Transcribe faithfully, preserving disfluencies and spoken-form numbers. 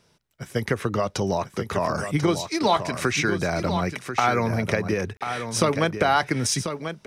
I think I forgot to lock the car. He goes, you locked it for sure, Dad. I'm like, I don't think I did. So I went back in the seat. So I went